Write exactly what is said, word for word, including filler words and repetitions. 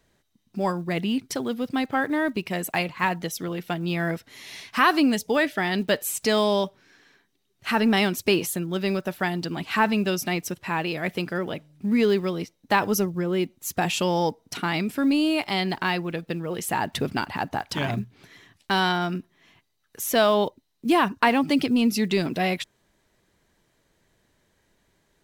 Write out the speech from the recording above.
more ready to live with my partner, because I had had this really fun year of having this boyfriend, but still having my own space and living with a friend and like having those nights with Patty, I think are like really, really, that was a really special time for me. And I would have been really sad to have not had that time. Yeah. Um, so yeah, I don't think it means you're doomed. I actually